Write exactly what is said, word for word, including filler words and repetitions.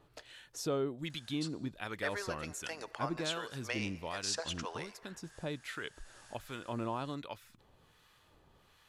So we begin with Abigail Sorensen. Abigail has been invited on an all-expensive paid trip off an, on an island off...